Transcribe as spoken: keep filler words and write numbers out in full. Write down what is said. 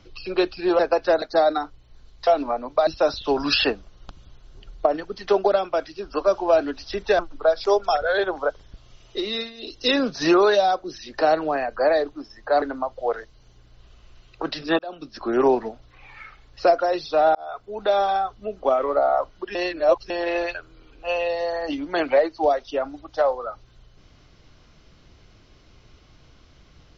tinge tiri vakataratana vanhu vanobasa solution pane kuti tongoramba tichidzoka kuvanhu tichiti mvura shoma rarere mvura. Inziyo yakuzikanwa yagara iri kuzikanwa nemakore kuti tine dambudziko iroro. Saka zvabuda mugwaro rabude neHuman Rights Watch yamukutaura